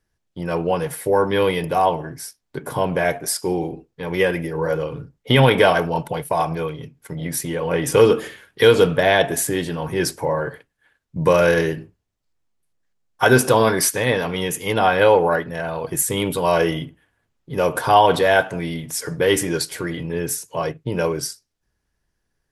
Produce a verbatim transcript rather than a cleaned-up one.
you know, wanted four million dollars to come back to school, and we had to get rid of him. He only got like one point five million from U C L A. So it was a, it was a bad decision on his part. But I just don't understand. I mean, it's N I L right now. It seems like, you know, college athletes are basically just treating this like, you know, it's